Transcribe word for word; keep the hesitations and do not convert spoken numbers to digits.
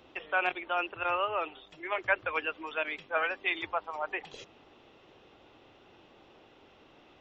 és tan amic de l'entrenador, doncs a mi m'encanta guanyar els meus amics. A veure si li passa el mateix.